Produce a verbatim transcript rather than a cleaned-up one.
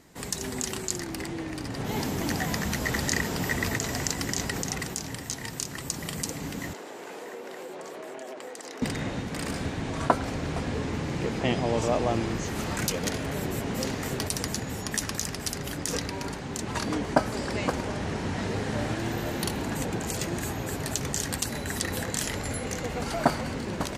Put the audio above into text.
Get paint all over that lens.